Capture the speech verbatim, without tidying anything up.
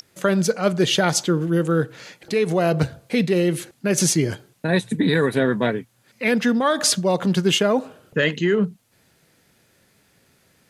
Friends of the Shasta River, Dave Webb. Hey, Dave. Nice to see you. Nice to be here with everybody. Andrew Marks, welcome to the show. Thank you.